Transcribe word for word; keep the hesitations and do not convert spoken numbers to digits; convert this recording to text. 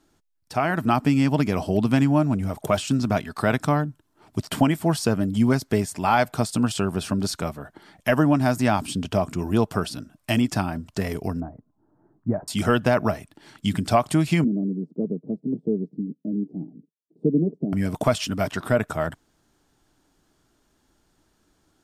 Tired of not being able to get a hold of anyone when you have questions about your credit card? With twenty-four seven U S-based live customer service from Discover, everyone has the option to talk to a real person, anytime, day or night. Yes, you heard that right. You can talk to a human on the Discover customer service team anytime. So the next time you have a question about your credit card,